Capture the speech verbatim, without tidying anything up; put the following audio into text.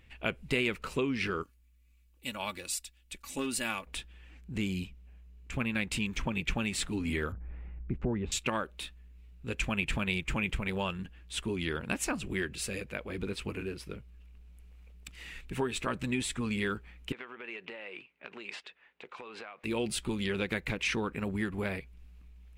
a day of closure in August to close out the twenty nineteen twenty twenty school year before you start the twenty twenty twenty twenty-one school year. And that sounds weird to say it that way, but that's what it is, though. Before you start the new school year, give everybody a day, at least, to close out the old school year that got cut short in a weird way.